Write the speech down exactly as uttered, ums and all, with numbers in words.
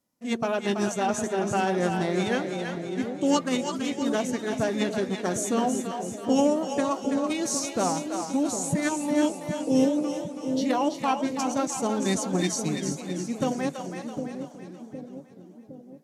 E parabenizar a secretária Néia e toda a equipe da Secretaria de Educação por, pela conquista do selo um de alfabetização nesse município. Então, é